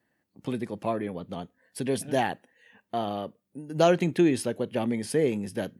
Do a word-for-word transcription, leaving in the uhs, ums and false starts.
political party and whatnot. So there's mm-hmm. that. Uh, the other thing too is like what Jiaming is saying is that